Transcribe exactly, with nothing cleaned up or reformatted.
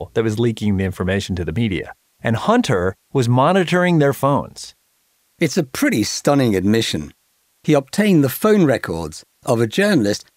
that was leaking the information to the media, and Hunter was monitoring their phones. It's a pretty stunning admission. He obtained the phone records of a journalist